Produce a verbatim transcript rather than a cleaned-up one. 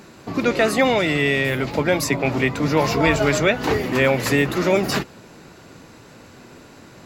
Beaucoup d'occasions et le problème c'est qu'on voulait toujours jouer, jouer, jouer et on faisait toujours une petite